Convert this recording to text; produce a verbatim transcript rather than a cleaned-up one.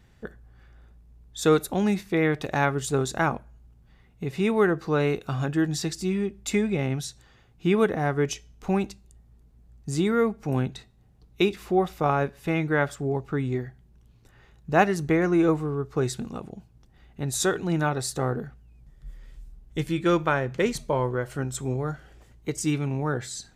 So it's only fair to average those out. If he were to play one hundred sixty-two games, he would average zero point eight four five Fangraphs W A R per year. That is barely over replacement level, and certainly not a starter. If you go by Baseball Reference W A R, it's even worse.